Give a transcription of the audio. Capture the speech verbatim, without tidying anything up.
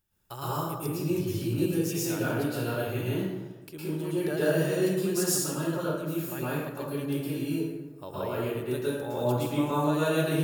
आप इतनी धीमी गति से गाड़ी चला रहे हैं कि मुझे डर है कि मैं समय पर अपनी फ्लाइट पकड़ने के लिए हवाई अड्डे तक पहुंच भी पाऊंगा या नहीं।